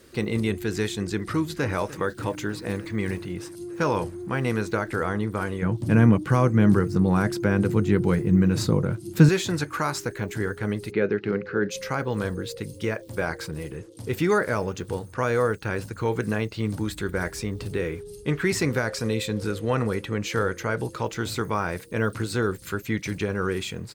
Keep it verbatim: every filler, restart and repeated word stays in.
in Indian physicians improves the health of our cultures and communities. Hello, my name is Doctor Arnie Vainio, and I'm a proud member of the Mille Lacs Band of Ojibwe in Minnesota. Physicians across the country are coming together to encourage tribal members to get vaccinated. If you are eligible, prioritize the COVID nineteen booster vaccine today. Increasing vaccinations is one way to ensure our tribal cultures survive and are preserved for future generations.